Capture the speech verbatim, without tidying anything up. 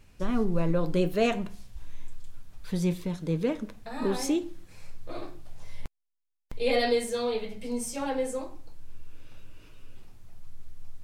Hein, ou alors des verbes. On faisait faire des verbes ah, aussi. Ouais. Et à la maison, il y avait des punitions à la maison?